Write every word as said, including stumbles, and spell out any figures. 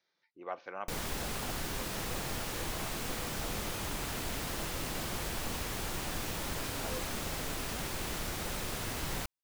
Y Barcelona... Pues,